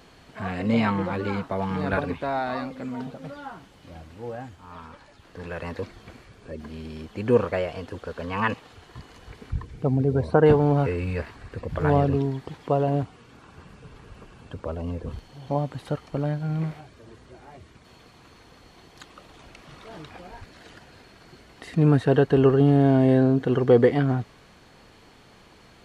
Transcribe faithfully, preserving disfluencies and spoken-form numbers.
Nah, ini yang Ali pawang ular nih. Kita yang akan menangkap jago ya. Nah, ularnya tuh lagi tidur kayaknya itu kekenyangan. Udah mulai besar ya Bang. Iya, itu kepalanya. Waduh, tuh. kepalanya. Itu kepalanya itu. Wah, besar kepalanya. Di sini masih ada telurnya, yang telur bebeknya.